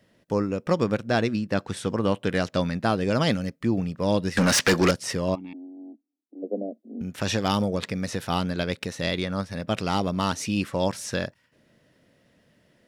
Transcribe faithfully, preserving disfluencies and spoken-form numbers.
Apple, proprio per dare vita a questo prodotto in realtà aumentate, che oramai non è più un'ipotesi, una speculazione, come facevamo qualche mese fa nella vecchia serie, no? Se ne parlava, ma sì, forse